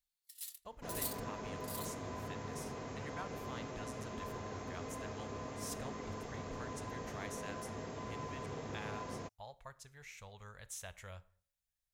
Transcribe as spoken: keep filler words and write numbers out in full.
Open up a copy of Muscle and Fitness, and you're bound to find dozens of different workouts that will sculpt the three parts of your triceps, individual abs, all parts of your shoulder, et cetera.